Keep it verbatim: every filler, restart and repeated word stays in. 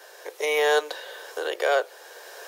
And then I got